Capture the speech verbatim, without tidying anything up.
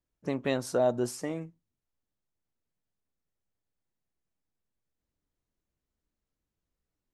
Tem pensado assim?